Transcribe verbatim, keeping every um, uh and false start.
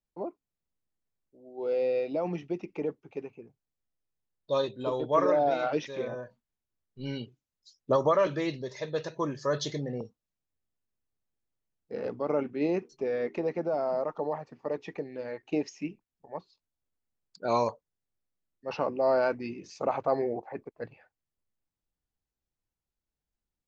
ولو مش بيت الكريب كده كده. طيب لو الكريب بره ده البيت عشق يعني. آه، مم. لو بره البيت بتحب تاكل فرايد تشيكن منين؟ بره البيت آه، كده كده رقم واحد في الفرايد تشيكن كي اف سي في مصر. اه. ما شاء الله يعني الصراحة طعمه في حتة تانية.